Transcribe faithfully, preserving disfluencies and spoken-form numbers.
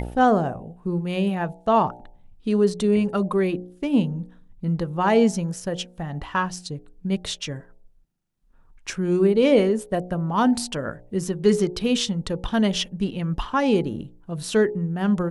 fellow who may have thought he was doing a great thing in devising such fantastic mixture. True it is that the monster is a visitation to punish the impiety of certain members